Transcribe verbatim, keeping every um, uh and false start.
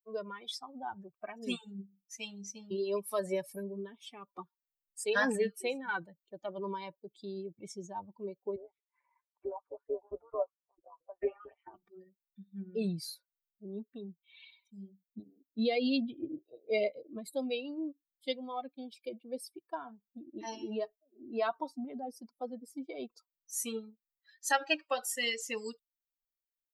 é mais saudável pra mim. Sim, sim, sim. E eu fazia frango na chapa. Sem ah, azeite, sem nada. Que eu tava numa época que eu precisava comer coisa que não fosse gordurosa. Então, eu fazia na chapa, né? Uhum. Isso. Limpinho. Sim. E, e aí, é, mas também chega uma hora que a gente quer diversificar. E, é. e, e, e há a possibilidade de você fazer desse jeito. Sim. Sabe o que, é que pode ser, ser útil?